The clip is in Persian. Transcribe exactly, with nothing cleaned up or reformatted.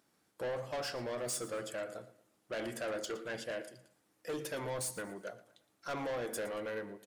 بارها شما را صدا کردم ولی توجه نکردید. التماس نمودم اما اعتنا ننمودید.